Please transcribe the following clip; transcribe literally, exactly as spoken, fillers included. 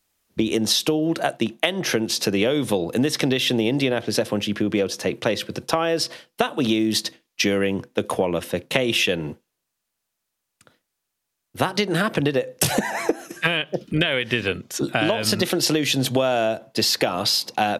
be installed at the entrance to the oval. In this condition, the Indianapolis F one G P will be able to take place with the tyres that were used during the qualification. That didn't happen, did it? uh, no, it didn't. Um, Lots of different solutions were discussed. Uh,